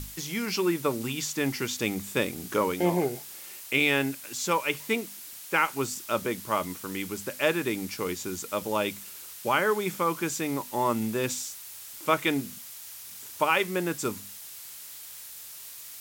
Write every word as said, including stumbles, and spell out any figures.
is usually the least interesting thing going mm-hmm. on. And so I think that was a big problem for me, was the editing choices of like, why are we focusing on this fucking five minutes of